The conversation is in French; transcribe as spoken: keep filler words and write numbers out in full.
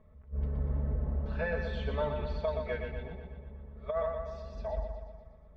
treize chemin de San Gavino, vingt, six cents,